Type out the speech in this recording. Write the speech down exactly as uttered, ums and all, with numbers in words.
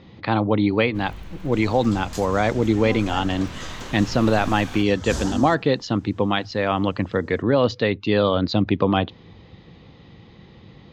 kind of what are you waiting that, what are you holding that for, right? What are you waiting on? And and some of that might be a dip in the market. Some people might say, oh, I'm looking for a good real estate deal. And some people might